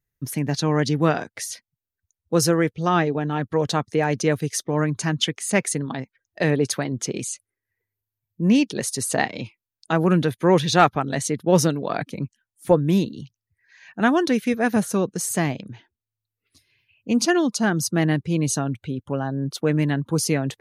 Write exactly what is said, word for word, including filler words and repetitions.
something that already works, was a reply when I brought up the idea of exploring tantric sex in my early twenties. Needless to say, I wouldn't have brought it up unless it wasn't working for me. And I wonder if you've ever thought the same. In general terms, men and penis-owned people and women and pussy-owned